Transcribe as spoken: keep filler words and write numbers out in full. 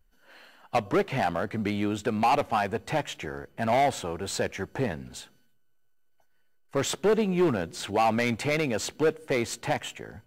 A brick hammer can be used to modify the texture and also to set your pins. For splitting units while maintaining a split face texture,